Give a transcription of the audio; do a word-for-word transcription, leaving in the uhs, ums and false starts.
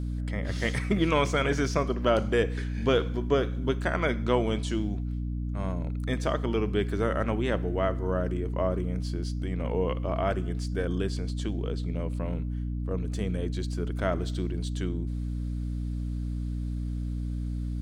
I can't, I can't, you know what I'm saying? It's just something about that. But, but, but, but kind of go into, um, and talk a little bit, because I, I know we have a wide variety of audiences, you know, or an audience that listens to us, you know, from, from the teenagers to the college students to